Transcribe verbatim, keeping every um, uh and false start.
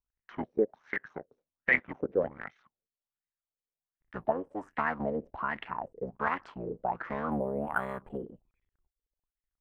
two six six six. Thank you for joining us. The Voices five Minutes podcast is brought to you by Crown Murray I R P.